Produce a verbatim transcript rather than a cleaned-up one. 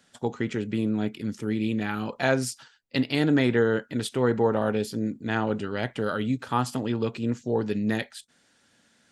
creatures being like in three D now. As an animator and a storyboard artist and now a director, are you constantly looking for the next